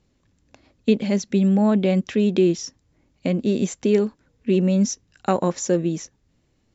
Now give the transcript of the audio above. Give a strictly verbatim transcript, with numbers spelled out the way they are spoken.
it has been more than three days and it is still remains out of service